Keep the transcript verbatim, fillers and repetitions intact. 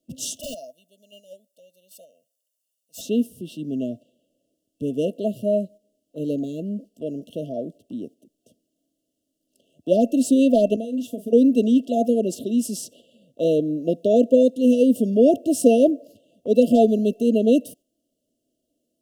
die stehen, wie bei einem Auto oder so. Das Schiff ist in einem beweglichen Element, das ihm keinen Halt bietet. Bei Addersee werden manchmal von Freunden eingeladen, die ein kleines ähm, Motorboot haben vom Murtensee. Und dann können wir mit ihnen mitfahren.